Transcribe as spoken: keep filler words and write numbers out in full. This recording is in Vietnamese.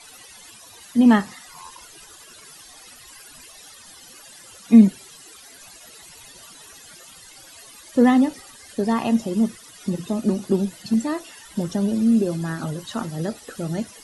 Nhưng mà ừ. Thực ra nhá, thực ra em thấy một một trong đúng đúng chính xác một trong những điều mà ở lớp chọn và lớp thường ấy